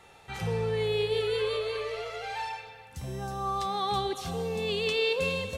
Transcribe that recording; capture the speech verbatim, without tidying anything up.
吹绕琴